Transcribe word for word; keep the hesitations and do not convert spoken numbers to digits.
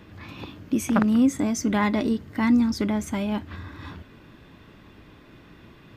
Di sini saya sudah ada ikan yang sudah saya